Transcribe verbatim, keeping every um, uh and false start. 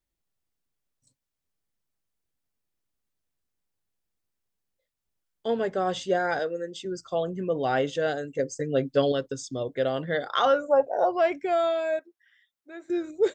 Oh my gosh, yeah. And then she was calling him Elijah and kept saying like, "Don't let the smoke get on her." I was like, "Oh my God, this is."